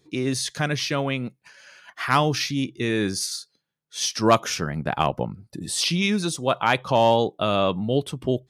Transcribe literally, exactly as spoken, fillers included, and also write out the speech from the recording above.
is kind of showing how she is structuring the album. She uses what I call uh, multiple